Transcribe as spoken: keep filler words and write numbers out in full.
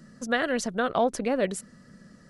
His manners have not altogether dis-